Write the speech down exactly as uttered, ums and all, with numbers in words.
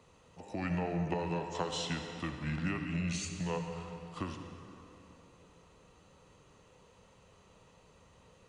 қойнауындағы қасиетті билер институтына кір